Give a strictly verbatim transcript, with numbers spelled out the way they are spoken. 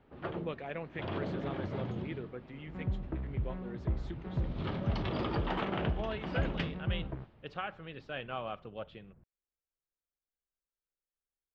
Look, I don't think Chris is on this level either, but do you think Jimmy Butler is a superstar? Well, he certainly, I mean, it's hard for me to say no after watching